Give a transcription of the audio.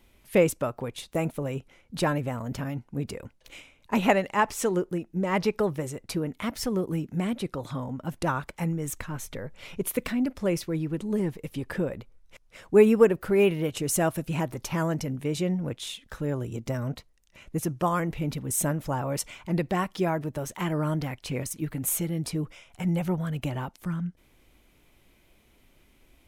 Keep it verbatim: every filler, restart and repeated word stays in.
Facebook, which thankfully, Johnny Valentine, we do. I had an absolutely magical visit to an absolutely magical home of Doc and Miz Coster. It's the kind of place where you would live if you could, where you would have created it yourself if you had the talent and vision, which clearly you don't. There's a barn painted with sunflowers and a backyard with those Adirondack chairs that you can sit into and never want to get up from.